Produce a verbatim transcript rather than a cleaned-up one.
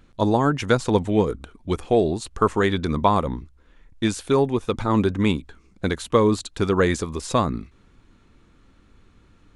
A large vessel of wood, with holes perforated in the bottom, is filled with the pounded meat and exposed to the rays of the sun.